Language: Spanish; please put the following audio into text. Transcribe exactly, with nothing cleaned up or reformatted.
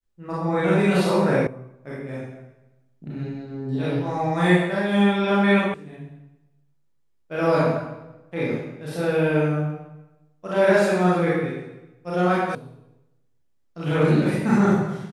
No, como que no tiene sombra, digo, prácticamente. Mm, Es ya. como muy extraño el ambiente que tiene. Pero bueno, filo. Esa es otra gracia más de Cristo. Otra más que eso. Al revés.